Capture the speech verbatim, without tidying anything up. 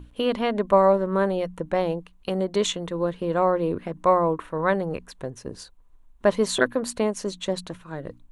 He had had to borrow the money at the bank in addition to what he had already had borrowed for running expenses. But his circumstances justified it.